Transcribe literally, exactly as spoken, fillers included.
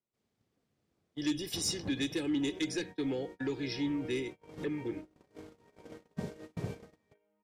Il est difficile de déterminer exactement l'origine des Mbun.